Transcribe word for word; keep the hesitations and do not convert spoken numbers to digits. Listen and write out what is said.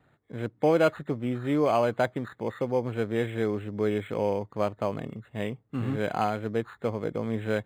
že povedať si tú víziu, ale takým spôsobom, že vieš, že už budeš o kvartál meniť, hej? Mm-hmm. Že, a že byť z toho vedomý, že